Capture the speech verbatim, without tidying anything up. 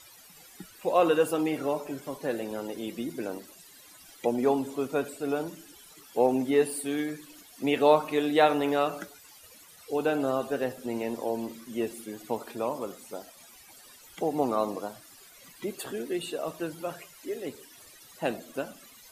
på alle disse mirakelfortellingene i Bibelen, om jomfrufødselen, om Jesu mirakelgjerninger, og denne beretningen om Jesu forklarelse, og mange andre. De tror ikke at det virkelig hendte,